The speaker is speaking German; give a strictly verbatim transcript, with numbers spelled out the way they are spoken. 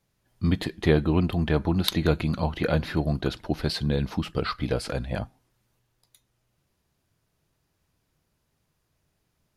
Mit der Gründung der Bundesliga ging auch die Einführung des professionellen Fußballspielers einher.